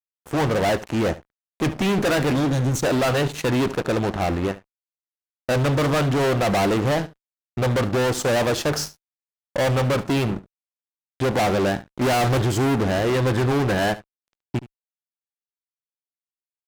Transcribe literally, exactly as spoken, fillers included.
Phone روایت کی ہے کہ تین طرح کے لوگ ہیں جن سے اللہ نے شریعت کا قلم اٹھا لیا. نمبر ون جو نابالغ ہے, نمبر دو سویا ہوا شخص, اور نمبر تین جو پاگل ہے یا مجذوب ہے یا مجنون ہے.